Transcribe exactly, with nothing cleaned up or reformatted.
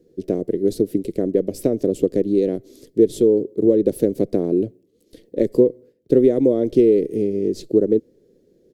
perché questo è un film che cambia abbastanza la sua carriera verso ruoli da femme fatale. Ecco, troviamo anche eh, sicuramente